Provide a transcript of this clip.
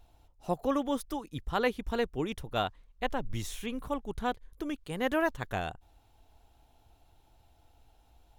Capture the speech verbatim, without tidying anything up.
সকলো বস্তু ইফালে সিফালে পৰি থকা এটা বিশৃংখল কোঠাত তুমি কেনেদৰে থাকা?